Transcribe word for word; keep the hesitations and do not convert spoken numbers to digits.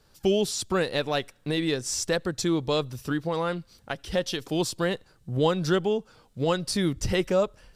full sprint at like maybe a step or two above the three-point line. I catch it full sprint, one dribble, one, two, take up,